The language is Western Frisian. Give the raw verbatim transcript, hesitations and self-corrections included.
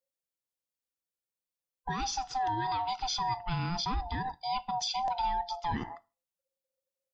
Woansdeitemoarn in wike fan it woansdei, dan iepent sjoen bedriuw de doarren.